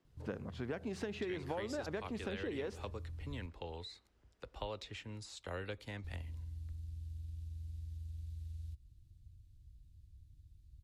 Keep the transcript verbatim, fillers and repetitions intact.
Znaczy w jakimś sensie jest wolny, a w jakimś sensie jest... public opinion polls, the politicians started a campaign.